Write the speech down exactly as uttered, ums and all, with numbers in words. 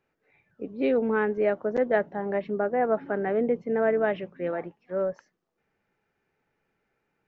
Ibyo uyu muhanzi yakoze byatangaje imbaga y'abafana be ndetse n'abari baje kureba Rick Ross